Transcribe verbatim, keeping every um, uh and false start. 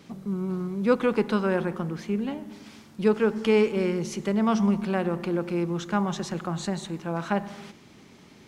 Yo creo que todo es reconducible. Yo creo que eh, si tenemos muy claro que lo que buscamos es el consenso y trabajar